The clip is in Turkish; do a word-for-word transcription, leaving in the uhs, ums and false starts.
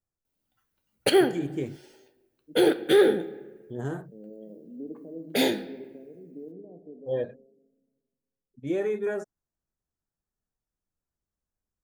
iki iki. Aha. Evet. Diğeri biraz